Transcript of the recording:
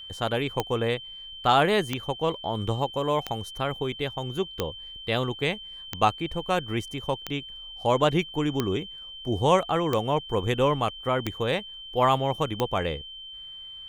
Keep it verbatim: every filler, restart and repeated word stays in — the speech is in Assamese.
পেচাদাৰীসকলে তাৰে যিসকল অন্ধসকলৰ সংস্থাৰ সৈতে সংযুক্ত তেওঁলোকে বাকী থকা দৃষ্টিশক্তিক সৰ্বাধিক কৰিবলৈ পোহৰ আৰু ৰঙৰ প্ৰভেদৰ মাত্ৰাৰ বিষয়ে পৰামৰ্শ দিব পাৰে।